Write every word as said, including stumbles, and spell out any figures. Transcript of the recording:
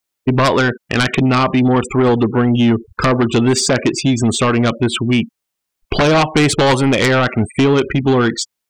Butler, and I could not be more thrilled to bring you coverage of this second season starting up this week. Playoff baseball is in the air. I can feel it. People are